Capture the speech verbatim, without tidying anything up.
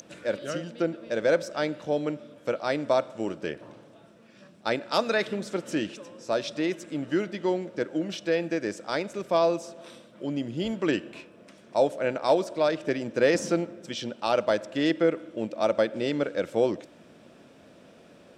erzielten Erwerbseinkommen vereinbart wurde. Ein Anrechnungsverzicht sei stets in Würdigung der Umstände des Einzelfalls und im Hinblick auf einen Ausgleich der Interessen zwischen Arbeitgeber und Arbeitnehmer erfolgt.